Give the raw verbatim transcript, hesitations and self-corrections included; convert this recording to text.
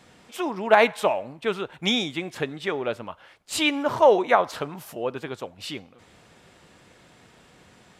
住如来种，就是你已经成就了什么？今后要成佛的这个种性了。